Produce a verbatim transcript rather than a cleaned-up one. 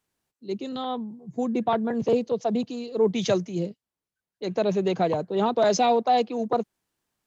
लेकिन food department से ही तो सभी की रोटी चलती है, एक तरह से देखा जाए तो। यहाँ तो ऐसा होता है कि ऊपर